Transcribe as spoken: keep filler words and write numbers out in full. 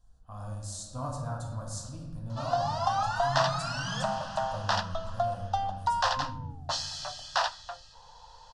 I started out of my sleep in an hour.